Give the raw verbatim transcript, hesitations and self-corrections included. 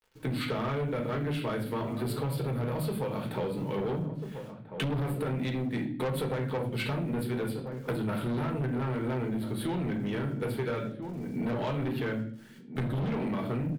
im Stahl da dran geschweißt war, und das kostet dann halt auch sofort achttausend Euro. Du hast dann eben die, Gott sei Dank darauf bestanden, dass wir das, also nach langen, langen, langen Diskussionen mit mir, dass wir da eine ordentliche Begrünung machen,